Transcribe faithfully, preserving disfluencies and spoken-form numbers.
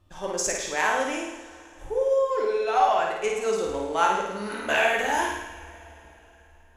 Homosexuality, oh Lord, it deals with a lot of murder.